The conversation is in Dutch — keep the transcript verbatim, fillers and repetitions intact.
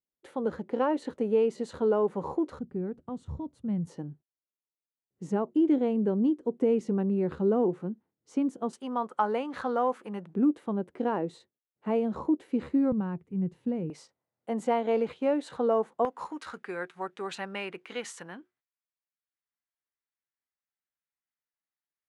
van de gekruisigde Jezus geloven goedgekeurd als godsmensen. Zou iedereen dan niet op deze manier geloven, sinds als iemand alleen gelooft in het bloed van het kruis, hij een goed figuur maakt in het vlees, en zijn religieus geloof ook goedgekeurd wordt door zijn mede-christenen?